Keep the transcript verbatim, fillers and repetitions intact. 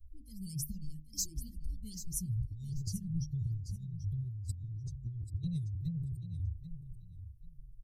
de la historia es un relato de la visión.